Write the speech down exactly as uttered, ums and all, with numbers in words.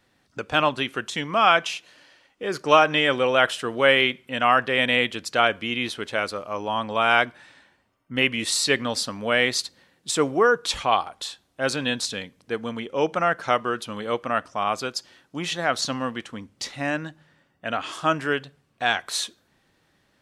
The penalty for too much is gluttony, a little extra weight. In our day and age, it's diabetes, which has a, a long lag. Maybe you signal some waste. So we're taught as an instinct that when we open our cupboards, when we open our closets, we should have somewhere between ten and one hundred X.